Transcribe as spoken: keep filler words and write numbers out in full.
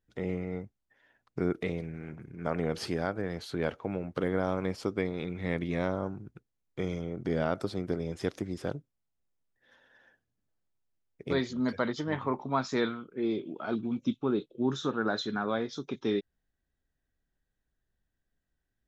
eh, l- en la universidad, de estudiar como un pregrado en esto de ingeniería eh, de datos e inteligencia artificial. Pues me Entonces, parece mejor como hacer eh, algún tipo de curso relacionado a eso que te